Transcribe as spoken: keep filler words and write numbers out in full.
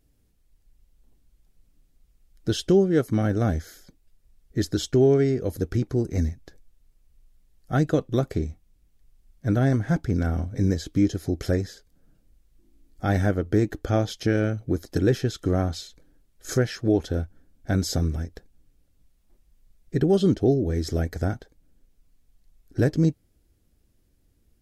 The story of my life is the story of the people in it. I got lucky, and I am happy now in this beautiful place. I have a big pasture with delicious grass, fresh water, and sunlight. It wasn't always like that. Let me